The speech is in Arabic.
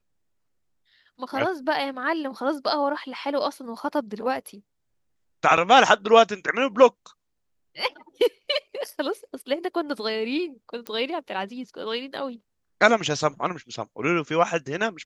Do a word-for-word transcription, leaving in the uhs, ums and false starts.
ما خلاص بقى يا معلم، خلاص بقى هو راح لحاله اصلا وخطب دلوقتي. تعرفها لحد دلوقتي انت تعمله بلوك. خلاص، اصل احنا كنا صغيرين، كنا صغيرين يا عبد العزيز، كنا صغيرين قوي. انا مش هسامحه، انا مش مسامحه. قولوا له في واحد هنا مش